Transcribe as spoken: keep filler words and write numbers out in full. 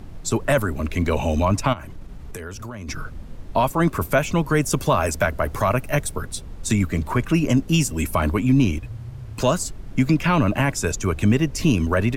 so everyone can go home on time. There's Grainger, offering professional-grade supplies backed by product experts so you can quickly and easily find what you need. Plus, you can count on access to a committed team ready to